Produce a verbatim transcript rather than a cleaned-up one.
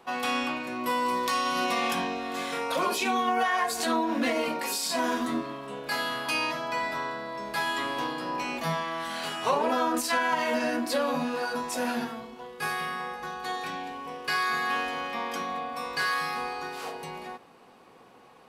Close your eyes, don't make a sound. Hold on tight and don't look down.